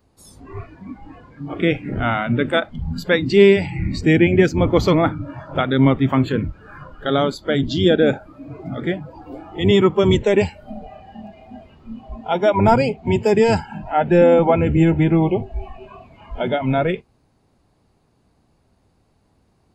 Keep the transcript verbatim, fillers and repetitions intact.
Okey, ha, dekat spek J, steering dia semua kosong lah, tak ada multifunction. Kalau spek G ada. Okey, ini rupa meter dia. Agak menarik, meter dia ada warna biru-biru tu. Agak menarik.